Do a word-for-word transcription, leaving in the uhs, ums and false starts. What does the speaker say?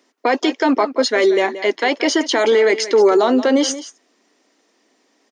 Vatikan pakkus välja, et väikese Charlie võiks tuua Londonist